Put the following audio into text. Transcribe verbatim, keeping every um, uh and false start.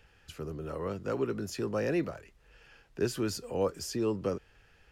for the menorah, that would have been sealed by anybody. This was sealed by